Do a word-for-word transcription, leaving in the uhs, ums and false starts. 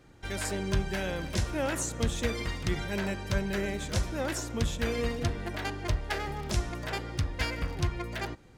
کسی میدم که دست باشه پیرهن تنش اطلس باشه